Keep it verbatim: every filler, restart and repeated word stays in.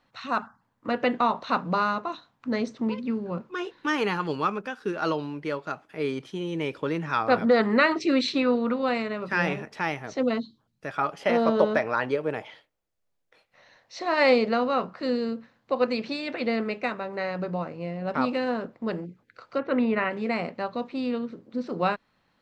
ผับ มันเป็นออกผับบาร์เปล่า Nice to ไม่ meet you อะ? ไม่ ไม่นะครับ ผมว่ามันก็คืออารมณ์เดียวกับไอ้ที่ใน Colin Town แบบอะครับ เหมือนนั่งชิล ๆ ด้วย อะไรแบใชบ่เนี้ย ครับ ใช่ครับ ใช่ไหม? แต่เขา ใชเอ่ อ เขาตกแต่งร้านเยอะไปหน่อย ใช่ แล้วแบบคือปกติพี่ไปเดินเมกะบางนาบ่อย ๆ ไง แล้วพครัี่บ ก็เหมือน ก็จะมีร้านนี้แหละ แล้วก็พี่รู้สึก รู้สึกว่า